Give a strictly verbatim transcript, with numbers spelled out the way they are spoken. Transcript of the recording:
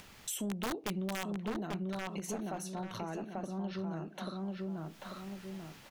Son dos est noir brunâtre et sa face ventrale brun jaunâtre.